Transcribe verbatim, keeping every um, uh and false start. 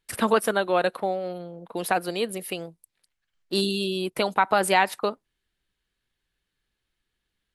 que estão acontecendo agora com, com os Estados Unidos, enfim. E tem um Papa asiático.